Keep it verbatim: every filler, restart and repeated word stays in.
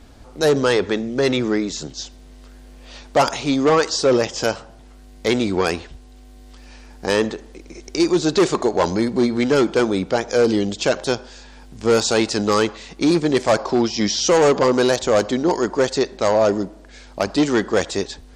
There may have been many reasons, but he writes the letter anyway. And it was a difficult one. We, we, we know, don't we, back earlier in the chapter, verse eight and nine, even if I caused you sorrow by my letter, I do not regret it, though I, re- I did regret it.